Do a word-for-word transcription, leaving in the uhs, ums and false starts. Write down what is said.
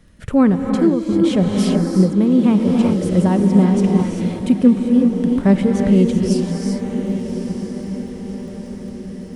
I've torn up two of my shirts and as many handkerchiefs as I was master of to complete the precious pages.